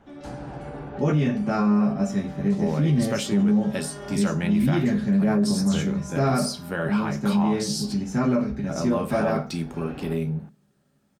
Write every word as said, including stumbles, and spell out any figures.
orientada hacia diferentes Boy, fines, especially como as these are manufactured plants, so that is very high cost. Utilizar la respiración I love para how deep we're getting